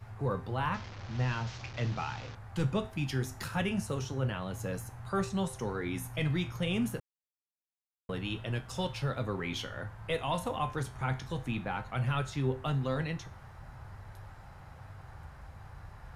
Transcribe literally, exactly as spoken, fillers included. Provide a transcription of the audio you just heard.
who are Black, masked, and bi. The book features cutting social analysis, personal stories, and reclaims and a culture of erasure. It also offers practical feedback on how to unlearn and